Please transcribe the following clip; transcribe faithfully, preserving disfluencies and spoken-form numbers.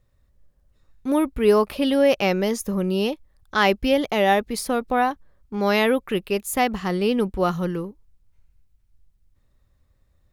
মোৰ প্ৰিয় খেলুৱৈ এম এছ ধোনীয়ে আই পি এল এৰাৰ পিছৰ পৰা মই আৰু ক্ৰিকেট চাই ভালেই নোপোৱা হ'লো।